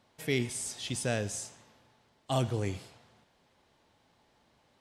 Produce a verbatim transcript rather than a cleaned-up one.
face, she says, ugly.